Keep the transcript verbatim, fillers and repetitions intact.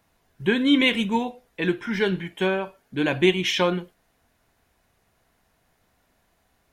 Denis Mérigot est le plus jeune buteur de la Berrichonne.